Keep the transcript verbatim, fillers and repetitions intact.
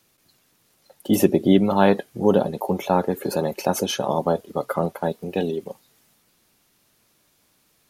Diese Begebenheit wurde eine Grundlage für seine klassische Arbeit über Krankheiten der Leber.